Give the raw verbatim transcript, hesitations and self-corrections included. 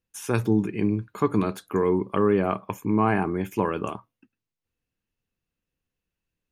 settled in Coconut Grove area of Miami, Florida.